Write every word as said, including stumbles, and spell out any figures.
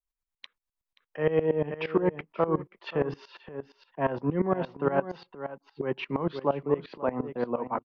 A trick Otis has numerous threats, which most likely explains their low population.